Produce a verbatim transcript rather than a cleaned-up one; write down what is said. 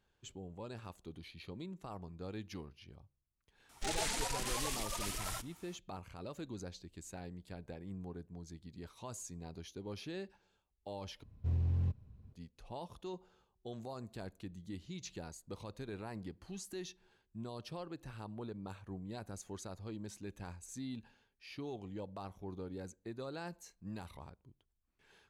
به عنوان هفتاد و ششمین فرماندار جورجیا. او در سخنرانی مراسم تحریفش برخلاف گذشته که سعی میکرد در این مورد موضع‌گیری خاصی نداشته باشه، آشکار دید تاخت و عنوان کرد که دیگه هیچ کس به خاطر رنگ پوستش ناچار به تحمل محرومیت از فرصت‌هایی مثل تحصیل، شغل یا برخورداری از عدالت نخواهد بود.